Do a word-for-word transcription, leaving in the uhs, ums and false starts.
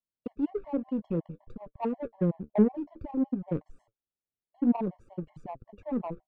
If you had me take it to a private room only to tell me this, you might have saved yourself the trouble.